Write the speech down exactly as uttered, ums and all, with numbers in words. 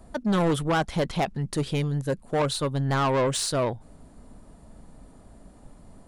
God knows what had happened to him in the course of an hour or so.